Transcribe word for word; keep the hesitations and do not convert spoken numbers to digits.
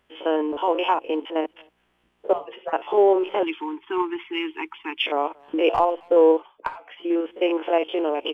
and how they have internet services at home, telephone services, et cetera. They also ask you things like, you know, like